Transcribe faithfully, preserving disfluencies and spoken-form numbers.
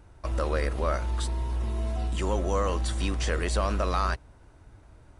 The way it works. Your world's future is on the line.